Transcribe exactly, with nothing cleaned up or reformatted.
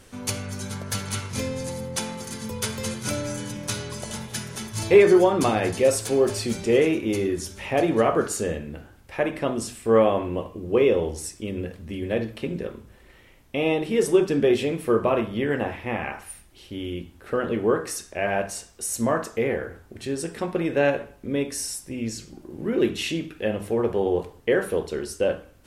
Hey everyone, my guest for today is Patty Robertson. Patty comes from Wales in the United Kingdom, and he has lived in Beijing for about a year and a half. He currently works at Smart Air, which is a company that makes these really cheap and affordable air filters that